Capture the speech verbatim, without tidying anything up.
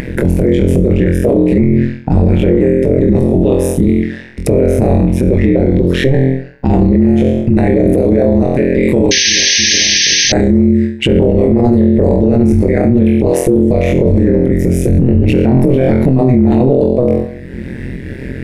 postaví, že sa dožije stovky, ale že je to jedna z oblastí, ktoré sa si dožívajú dlhšie a mňa čo najviac zaujalo na tej ekológii, že bol normálne problém zhliadnúť plastovú fľašu od výroby pri ceste. Že na to, že ako mali málo odpadov